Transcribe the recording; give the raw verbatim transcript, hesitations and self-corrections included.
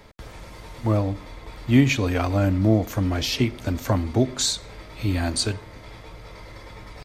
"Well, usually I learn more from my sheep than from books," he answered.